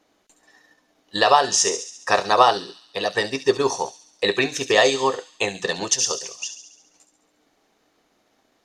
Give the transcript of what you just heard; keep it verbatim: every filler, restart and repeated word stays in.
La Valse, Carnaval, El aprendiz de brujo, El príncipe Igor, entre muchos otros.